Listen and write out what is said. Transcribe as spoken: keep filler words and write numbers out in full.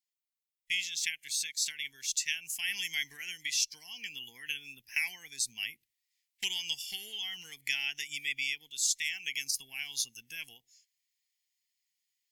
Ephesians chapter six, starting in verse ten, "Finally, my brethren, be strong in the Lord and in the power of his might. Put on the whole armor of God, that ye may be able to stand against the wiles of the devil.